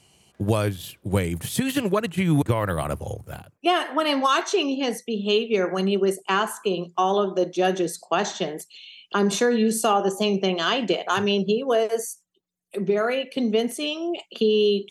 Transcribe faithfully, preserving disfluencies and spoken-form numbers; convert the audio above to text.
was waived. Susan, what did you garner out of all of that? Yeah, when I'm watching his behavior, when he was asking all of the judges questions, I'm sure you saw the same thing I did. I mean, he was very convincing. He